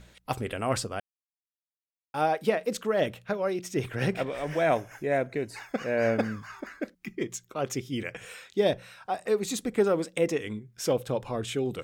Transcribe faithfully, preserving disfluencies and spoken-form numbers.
I've made an arse of that. Uh, yeah, it's Greg. How are you today, Greg? I'm, I'm well. Yeah, I'm good. Um... good. Glad to hear it. Yeah, uh, it was just because I was editing Soft Top Hard Shoulder.